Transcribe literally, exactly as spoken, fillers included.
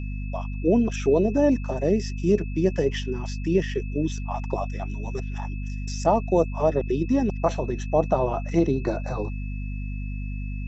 Un šonedēļ, kā reiz, ir pieteikšanās tieši uz atklātajām nometnēm. Sākot ar rītdienu pašvaldības portālā e-Rīga punkt el te.